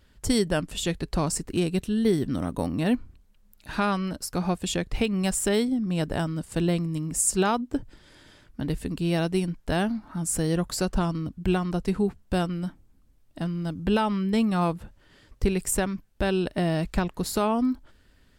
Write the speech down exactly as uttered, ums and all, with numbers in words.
tiden försökte ta sitt eget liv några gånger. Han ska ha försökt hänga sig med en förlängningssladd, men det fungerade inte. Han säger också att han blandat ihop en, en blandning av till exempel eh, kalkosan